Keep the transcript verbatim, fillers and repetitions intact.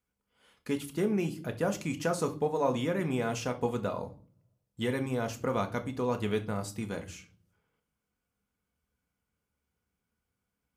Keď v temných a ťažkých časoch povolal Jeremiáša, povedal. Jeremiáš prvá kapitola devätnásty verš.